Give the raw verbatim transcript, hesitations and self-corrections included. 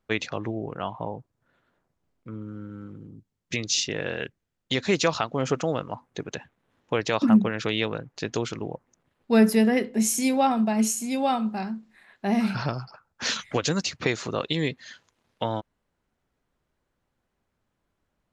一条路，然后嗯，并且也可以教韩国人说中文嘛，对不对？或者教韩国人说英文，这都是路。我觉得希望吧，希望吧。哎，我真的挺佩服的，因为